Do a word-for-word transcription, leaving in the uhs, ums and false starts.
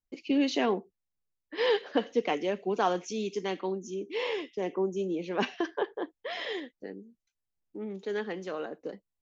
Q Q 炫舞，就感觉古早的记忆正在攻击，正在攻击你是吧？真的，嗯，真的很久了，对。